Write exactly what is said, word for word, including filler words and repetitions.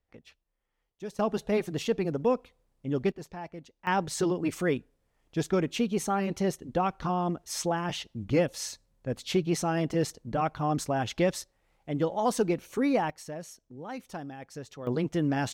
package. Just help us pay for the shipping of the book, and you'll get this package absolutely free. Just go to cheekyscientist.com slash gifts. That's cheekyscientist.com slash gifts. And you'll also get free access, lifetime access to our LinkedIn Master